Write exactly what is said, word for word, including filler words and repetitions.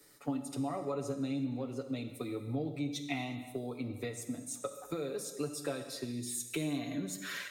points tomorrow. What does it mean, and what does it mean for your mortgage and for investments? But first, let's go to scams.